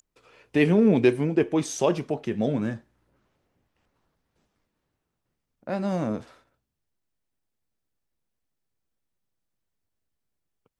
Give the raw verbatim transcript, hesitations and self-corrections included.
Teve um, teve um depois só de Pokémon, né? É, não.